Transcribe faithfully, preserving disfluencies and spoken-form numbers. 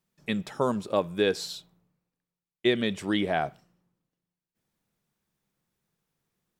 in terms of this image rehab?